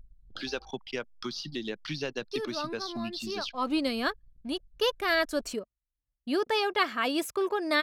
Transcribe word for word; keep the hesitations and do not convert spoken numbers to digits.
plus appropriée possible et la plus adaptée possible à son utilisation. अभिनय निकै काँचो थियो। यो त एउटा हाई स्कुलको ना